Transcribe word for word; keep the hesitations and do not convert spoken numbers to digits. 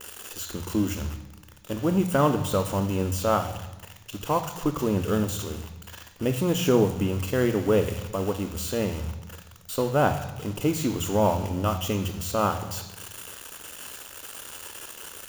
his conclusion, and when he found himself on the inside, he talked quickly and earnestly, making a show of being carried away by what he was saying, so that, in case he was wrong in not changing sides,